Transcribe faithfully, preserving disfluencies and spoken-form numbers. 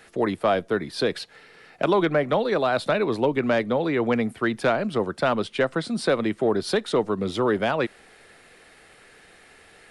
forty-five thirty-six. At Logan Magnolia last night, it was Logan Magnolia winning three times over Thomas Jefferson, seventy-four to six over Missouri Valley.